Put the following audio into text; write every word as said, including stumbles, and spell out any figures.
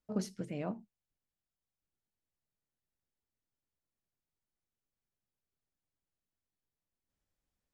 하고 싶으세요?